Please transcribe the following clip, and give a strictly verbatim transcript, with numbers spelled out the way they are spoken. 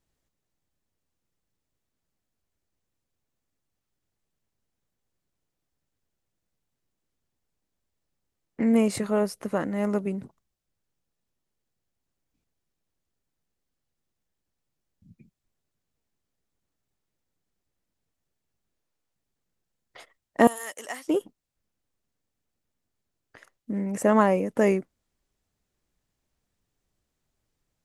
ماشي خلاص اتفقنا، يلا بينا. آه الاهلي. مم، سلام عليا طيب.